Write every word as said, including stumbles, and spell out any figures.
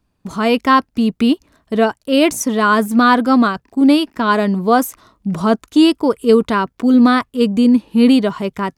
भएका पिपी र एड्स राजमार्गमा कुनै कारणवश भत्किएको एउटा पुलमा एक दिन हिँडिरहेका